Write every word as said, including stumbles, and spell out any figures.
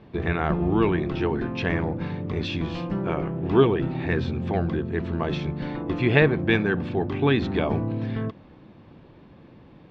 and I really enjoy her channel, and she's uh, really has informative information. If you haven't been there before, please go.